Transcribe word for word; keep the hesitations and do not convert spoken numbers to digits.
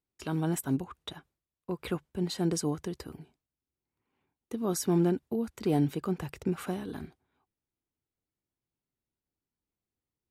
Känslan var nästan borta och kroppen kändes åter tung. Det var som om den återigen fick kontakt med själen